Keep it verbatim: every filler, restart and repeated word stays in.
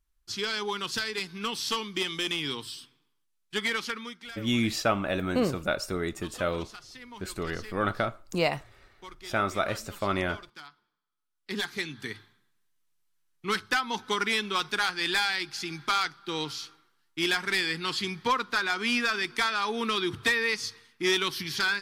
Ciudad de Buenos Aires no son bienvenidos. Yo quiero ser muy claro. Use some elements mm. of that story to tell the story of Veronica. Yeah. Sounds like Estefania. Es la gente. No estamos corriendo atrás de likes, impactos y las redes. Nos importa la vida de cada uno de ustedes y de los